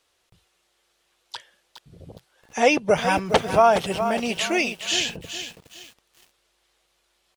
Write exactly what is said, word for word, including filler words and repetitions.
Abraham provided many treats.